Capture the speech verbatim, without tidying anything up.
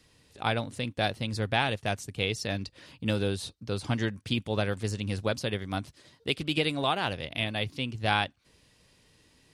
I don't think that things are bad if that's the case. And, you know, those those hundred people that are visiting his website every month, they could be getting a lot out of it. And I think that